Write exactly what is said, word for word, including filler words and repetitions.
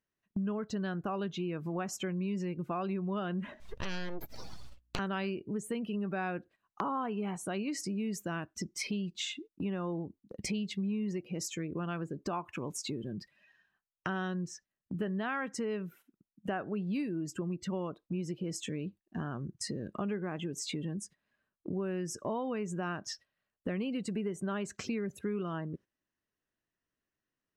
Norton Anthology of Western Music, Volume One, and and I was thinking about, oh yes, I used to use that to teach, you know, teach music history when I was a doctoral student, and the narrative that we used when we taught music history um, to undergraduate students was always that there needed to be this nice clear through line.